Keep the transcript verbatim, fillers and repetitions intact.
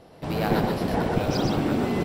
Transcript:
Biarlah